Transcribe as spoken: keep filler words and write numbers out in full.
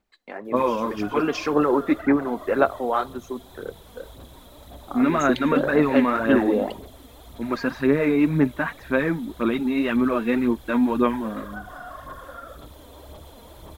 يعني اه مش اه مش كل بالظبط. الشغل اوتو تيون وبتاع، لا هو عنده صوت، عنده انما صوت انما الباقي هم حلو يعني يعني. هم سرسجية جايين من تحت فاهم، وطالعين ايه يعملوا اغاني وبتاع، الموضوع ما